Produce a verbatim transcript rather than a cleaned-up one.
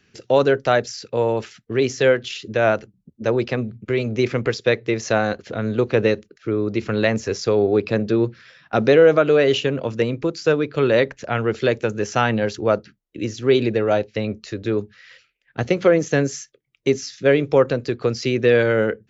other types of research that that we can bring different perspectives and, and look at it through different lenses, so we can do a better evaluation of the inputs that we collect and reflect as designers what is really the right thing to do. I think, for instance, it's very important to consider